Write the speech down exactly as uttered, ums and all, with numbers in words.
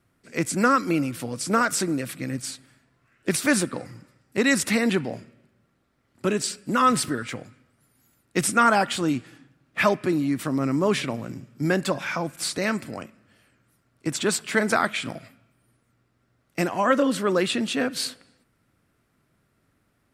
It's not meaningful. It's not significant. It's, it's physical. It is tangible, but it's non-spiritual. It's not actually helping you from an emotional and mental health standpoint. It's just transactional. And are those relationships